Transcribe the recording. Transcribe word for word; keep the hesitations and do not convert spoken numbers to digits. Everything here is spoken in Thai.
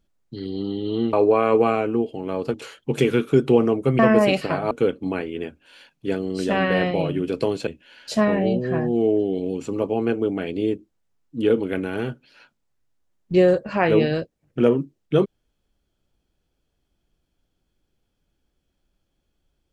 อืมเราว่าว่าลูกของเราถ้าโอเคคือคือตัวนมก็มีใช่ต้องไปศึกษาค่ะเกิดใหม่เนี่ยยังใชยังแบบเบาะอยู่่จะต้องใช้ใช่โอ้ค่ะสำหรับพ่อแม่มือใหม่นี่เยอะเหมือนกันนะเยอะค่ะแล้วเยอะแล้วแล้ว